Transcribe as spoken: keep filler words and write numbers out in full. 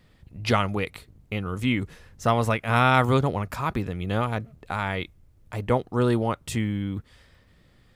John Wick in review. So I was like, ah, I really don't want to copy them, you know? I I I don't really want to